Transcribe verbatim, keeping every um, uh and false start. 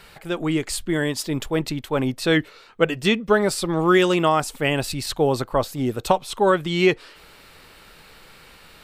that we experienced in twenty twenty-two, but it did bring us some really nice fantasy scores across the year. The top score of the year